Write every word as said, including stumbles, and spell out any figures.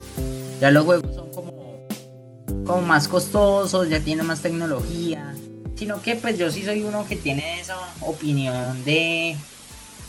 Ya los juegos son como, como más costosos, ya tienen más tecnología, sino que pues yo sí soy uno que tiene esa opinión de